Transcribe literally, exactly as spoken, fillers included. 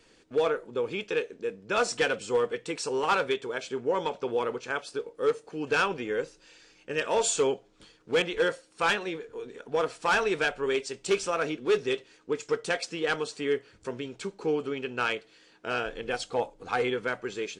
water, the heat that, it, that does get absorbed, it takes a lot of it to actually warm up the water, which helps the earth cool down the earth. And then also, when the earth finally, water finally evaporates, it takes a lot of heat with it, which protects the atmosphere from being too cold during the night, uh, and that's called high heat evaporization.